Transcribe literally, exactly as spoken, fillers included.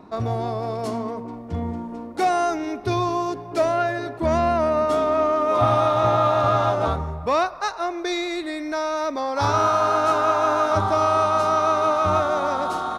con tutto il cuore, bambini innamorati.